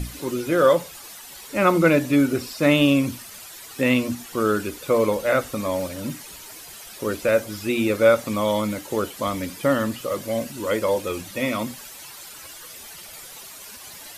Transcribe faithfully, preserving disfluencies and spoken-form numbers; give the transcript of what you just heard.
equal to zero. And I'm going to do the same thing for the total ethanol in. Of course, that's Z of ethanol in the corresponding terms, so I won't write all those down.